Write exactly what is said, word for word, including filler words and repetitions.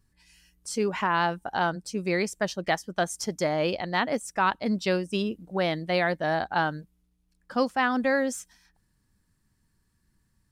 to have um, two very special guests with us today, and that is Scott and Josie Gwynn. They are the um, co-founders